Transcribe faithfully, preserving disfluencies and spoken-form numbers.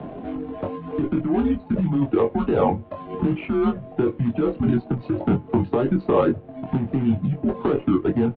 If the door needs to be moved up or down, make sure that the adjustment is consistent from side to side, maintaining equal pressure against